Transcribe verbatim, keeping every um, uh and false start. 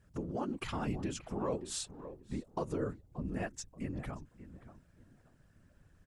The one kind is gross, the other net income.